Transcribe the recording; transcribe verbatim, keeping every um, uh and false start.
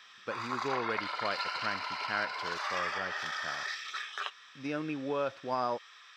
but he was already quite a cranky character as far as I can tell. The only worthwhile